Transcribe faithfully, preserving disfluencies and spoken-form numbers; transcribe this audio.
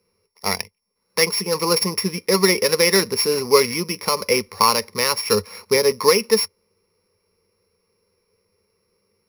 All right. Thanks again for listening to The Everyday Innovator. This is where you become a product master. We had a great discussion.